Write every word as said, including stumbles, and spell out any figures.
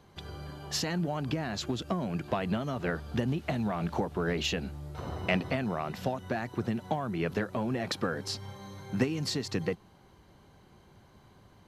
San Juan Gas was owned by none other than the Enron Corporation. And Enron fought back with an army of their own experts. They insisted that